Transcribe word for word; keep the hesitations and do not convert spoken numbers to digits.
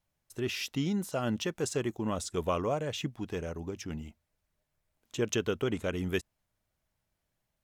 știința începe să recunoască valoarea și puterea rugăciunii. Cercetătorii care investigează